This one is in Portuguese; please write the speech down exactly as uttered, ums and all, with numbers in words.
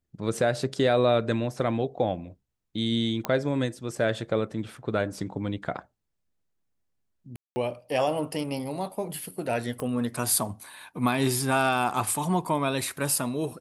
Você acha que ela demonstra amor como? E em quais momentos você acha que ela tem dificuldade em se comunicar? Ela não tem nenhuma co- dificuldade em comunicação, mas a, a forma como ela expressa amor